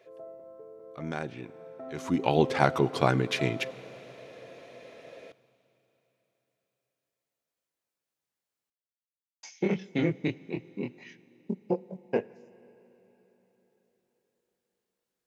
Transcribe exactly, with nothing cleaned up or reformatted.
Imagine if we all tackle climate change.